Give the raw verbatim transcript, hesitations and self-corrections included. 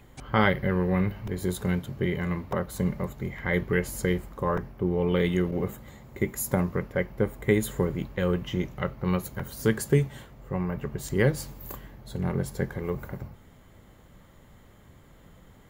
Hi everyone, this is going to be an unboxing of the Hybris Safeguard dual layer with kickstand protective case for the L G Optimus F sixty from Metro P C S. So now let's take a look at it.